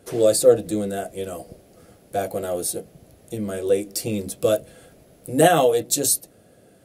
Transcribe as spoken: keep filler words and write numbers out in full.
pool. I started doing that, you know, back when I was in my late teens. But now it just,